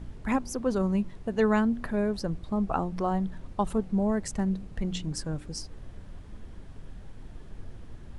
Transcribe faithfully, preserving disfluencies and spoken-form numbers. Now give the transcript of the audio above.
Perhaps it was only that the round curves and plump outline offered more extended pinching surface.